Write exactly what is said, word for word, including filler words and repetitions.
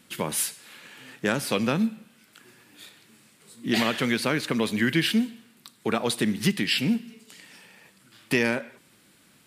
was, ja, sondern, jemand hat schon gesagt, es kommt aus dem Jüdischen oder aus dem Jiddischen. Der